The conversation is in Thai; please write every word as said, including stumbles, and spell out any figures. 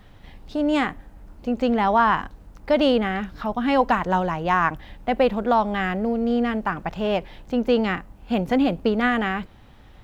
ที่เนี่ยจริงๆแล้วอ่ะก็ดีนะเขาก็ให้โอกาสเราหลายอย่างได้ไปทดลองงานนู่นนี่นั่นต่างประเทศจริงๆอ่ะเห็นฉันเห็นปีหน้านะ